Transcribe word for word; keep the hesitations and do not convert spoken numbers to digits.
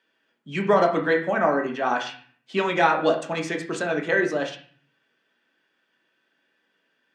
You brought up a great point already, Josh. He only got, what, twenty-six percent of the carries last year?